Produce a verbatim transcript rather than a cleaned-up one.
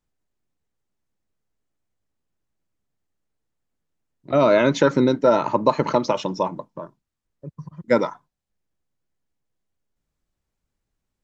اه يعني انت شايف ان انت هتضحي بخمسه عشان صاحبك، فاهم؟ انت صاحب جدع.